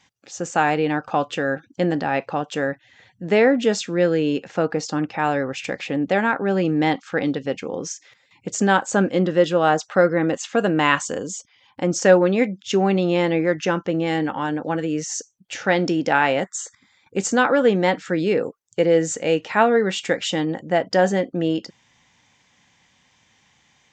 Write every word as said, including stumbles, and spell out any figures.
society and our culture, in the diet culture, they're just really focused on calorie restriction. They're not really meant for individuals. It's not some individualized program. It's for the masses. And so when you're joining in or you're jumping in on one of these trendy diets, it's not really meant for you. It is a calorie restriction that doesn't meet